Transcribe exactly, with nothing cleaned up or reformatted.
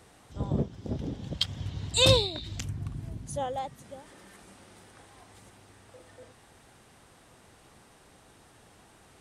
Oh. So let's go.